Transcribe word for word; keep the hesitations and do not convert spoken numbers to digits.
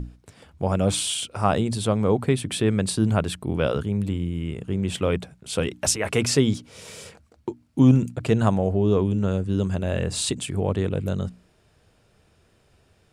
hvor han også har en sæson med okay succes, men siden har det sgu været rimelig, rimelig sløjt. Så altså, jeg kan ikke se, uden at kende ham overhovedet, og uden at vide, om han er sindssygt hurtig eller et eller andet.